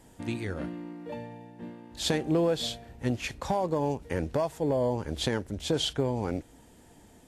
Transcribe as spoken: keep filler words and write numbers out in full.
the era. Saint Louis and Chicago and Buffalo and San Francisco and